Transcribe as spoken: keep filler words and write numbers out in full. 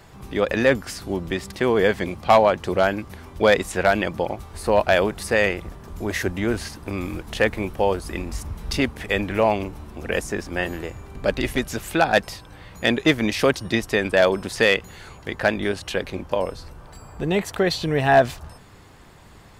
your legs will be still having power to run where it's runnable. So I would say we should use um, trekking poles in steep and long races mainly. But if it's flat and even short distance, I would say we can't use trekking poles. The next question we have,